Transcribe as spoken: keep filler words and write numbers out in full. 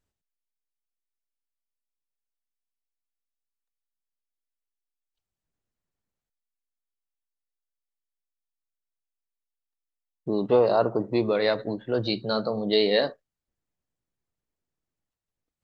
पूछो यार, कुछ भी बढ़िया पूछ लो, जीतना तो मुझे ही है।